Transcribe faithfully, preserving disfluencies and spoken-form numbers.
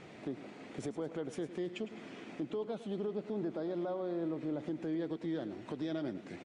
que, que se pueda esclarecer este hecho. En todo caso, yo creo que esto es un detalle al lado de lo que la gente vivía cotidiana, cotidianamente.